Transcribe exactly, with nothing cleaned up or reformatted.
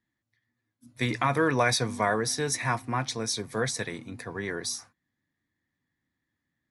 The other lesser viruses have much less diversity in carriers.